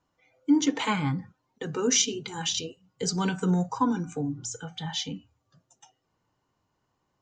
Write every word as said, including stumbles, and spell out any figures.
In Japan, noboshi dashi is one of the more common forms of dashi.